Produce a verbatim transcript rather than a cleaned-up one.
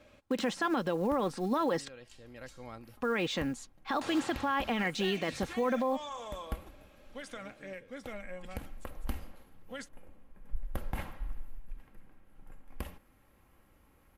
which are some of the world's lowest operations, helping supply energy that's affordable. Questa è, questa è una... Questa...